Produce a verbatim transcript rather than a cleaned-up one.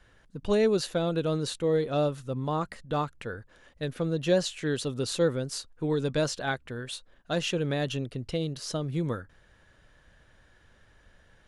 The play was founded on the story of the Mock Doctor, and from the gestures of the servants, who were the best actors, I should imagine contained some humor.